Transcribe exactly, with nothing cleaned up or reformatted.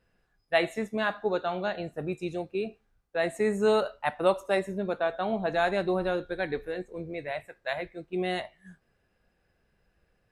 prices में आपको बताऊंगा इन सभी चीज़ों की प्राइसेस, अप्रोक्स प्राइसेस में बताता हूँ, हज़ार या दो हज़ार रुपये का डिफरेंस उनमें रह सकता है, क्योंकि मैं